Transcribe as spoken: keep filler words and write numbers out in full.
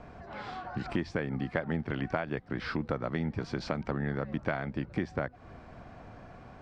il che sta indica, mentre l'Italia è cresciuta da venti a sessanta milioni di abitanti, il che sta